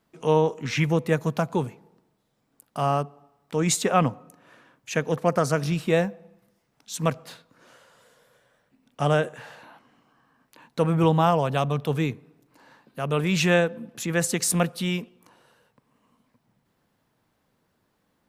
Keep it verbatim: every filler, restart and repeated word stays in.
o život jako takový. A to jistě ano. Však odplata za hřích je smrt. Ale to by bylo málo a ďábel to ví. Ďábel ví, že přivést tě k smrti